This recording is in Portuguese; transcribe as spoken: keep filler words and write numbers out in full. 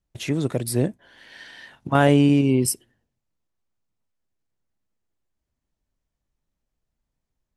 ativos, eu quero dizer. Mas